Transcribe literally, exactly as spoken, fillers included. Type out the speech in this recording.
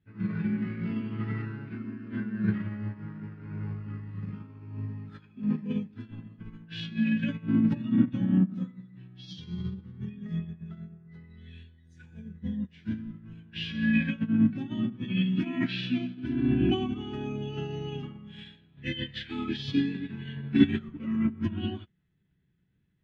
一场戏，一会儿